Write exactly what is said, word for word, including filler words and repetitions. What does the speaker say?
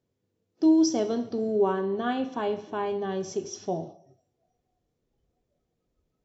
two seven two one nine five five nine six four.